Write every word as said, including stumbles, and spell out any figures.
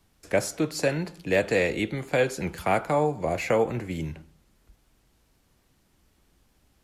Als Gastdozent lehrte er ebenfalls in Krakau, Warschau und Wien.